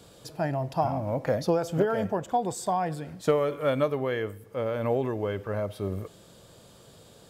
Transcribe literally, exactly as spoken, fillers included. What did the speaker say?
paint on top. Oh, okay. So that's very okay. important. It's called a sizing. So uh, another way of, uh, an older way perhaps of